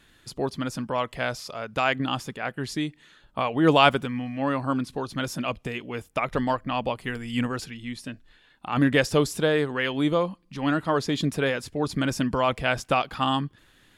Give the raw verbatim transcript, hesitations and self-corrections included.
Sports Medicine broadcasts uh, diagnostic accuracy. Uh, we are live at the Memorial Hermann Sports Medicine Update with Doctor Mark Knobloch here at the University of Houston. I'm your guest host today, Ray Olivo. Join our conversation today at sports medicine broadcast dot com.